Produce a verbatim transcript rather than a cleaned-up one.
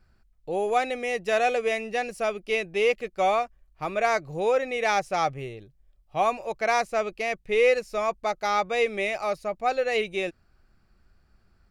ओवनमे जरल व्यंजनसभकेँ देखि कऽ हमरा घोर निराशा भेल। हम ओकरासभकेँ फेरसँ पकाबयमे असफल रहि गेल।